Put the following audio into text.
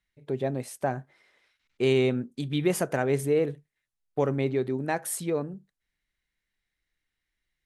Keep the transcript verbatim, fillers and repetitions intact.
ya no está, eh, y vives a través de él por medio de una acción